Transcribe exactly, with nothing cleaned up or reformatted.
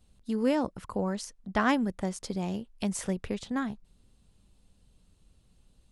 You will, of course, dine with us today and sleep here tonight.